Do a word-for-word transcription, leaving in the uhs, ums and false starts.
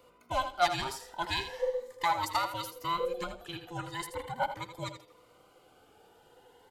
Bun, Alius, ok. Cam asta a fost video clipul, eu sper că v-a plăcut.